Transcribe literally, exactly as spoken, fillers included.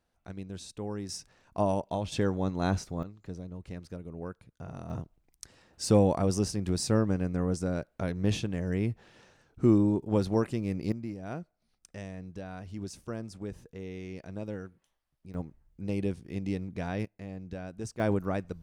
I mean, there's stories. I'll I'll share one last one because I know Cam's got to go to work. Uh, so I was listening to a sermon, and there was a, a missionary who was working in India, and uh, he was friends with a another, you know, native Indian guy, and uh, this guy would ride the